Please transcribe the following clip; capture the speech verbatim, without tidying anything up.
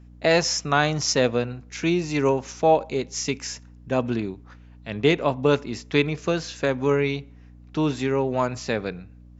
S nine seven three zero four eight six W and date of birth is twenty first February two zero one seven.